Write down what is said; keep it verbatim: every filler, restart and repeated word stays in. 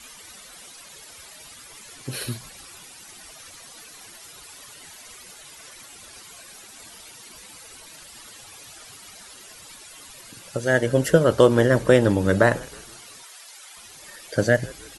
Thật ra thì hôm trước là tôi mới làm quen được một người bạn. Thật ra thì